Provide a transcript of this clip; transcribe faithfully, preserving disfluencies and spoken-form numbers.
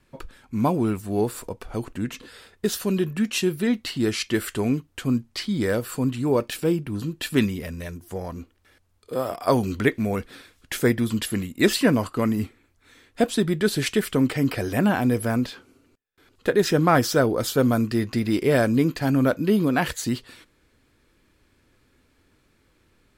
Maulwurf ob Hochdeutsch ist von der Deutsche Wildtierstiftung zum Tier von Jahr zweitausendzwanzig ernannt worden. Äh, Augenblick mal, zweitausendzwanzig ist ja noch gar nie. Hab sie bei dieser Stiftung kein Kalender an der Wand? Das ist ja meist so, als wenn man die D D R neunzehnhundertneunundachtzig